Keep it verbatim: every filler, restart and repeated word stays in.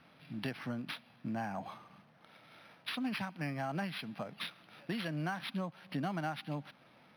different now. Something's happening in our nation, folks. These are national, denominational